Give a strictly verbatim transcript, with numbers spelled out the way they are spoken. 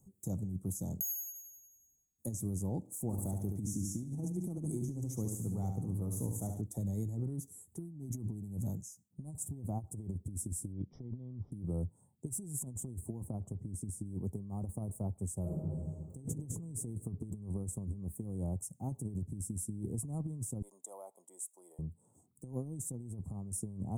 seventy percent. As a result, four-factor P C C has become an agent of choice for the rapid reversal of factor ten A inhibitors during major bleeding events. Next, we have activated P C C, trade name Heva. This is essentially four-factor P C C with a modified factor seven. Though traditionally safe for bleeding reversal in hemophiliacs, activated P C C is now being studied in D O A C-induced bleeding. Though early studies are promising,